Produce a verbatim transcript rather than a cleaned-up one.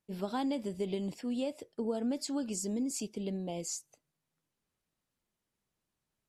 Bɣan ad dlen tuyat war ma ttwagezmen si tlemmast.